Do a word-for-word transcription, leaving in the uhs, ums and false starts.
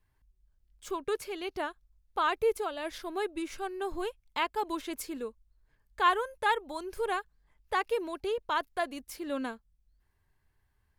ছোট ছেলেটা পার্টি চলার সময় বিষণ্ণ হয়ে একা বসে ছিল কারণ তার বন্ধুরা তাকে মোটেই পাত্তা দিচ্ছিল না।